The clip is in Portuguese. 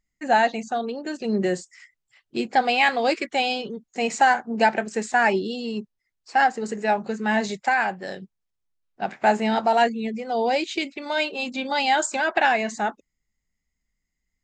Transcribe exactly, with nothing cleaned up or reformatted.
paisagens são lindas, lindas. E também à noite tem, tem sa- lugar para você sair, sabe? Se você quiser uma coisa mais agitada, dá para fazer uma baladinha de noite e de manhã, e de manhã assim, uma praia, sabe?